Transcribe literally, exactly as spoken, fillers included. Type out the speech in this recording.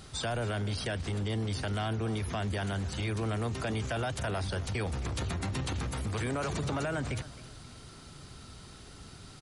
Sara raha misy adininy isan'andro ny fandehanan'ny jiro nanomboka ny talata lasa teo. Boriona rakoto malalany tika.